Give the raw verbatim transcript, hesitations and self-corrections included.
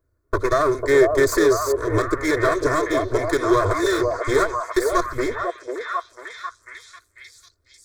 पकड़ा, उनके केसेस मंतकी अंजाम जहां भी मुमकिन हुआ हमने किया। इस वक्त भी